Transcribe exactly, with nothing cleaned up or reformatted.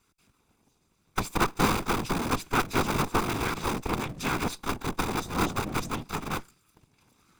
Es tracta de tan sols estatges no familiars entre mitgeres que el capitalisme és ben vist al carrer.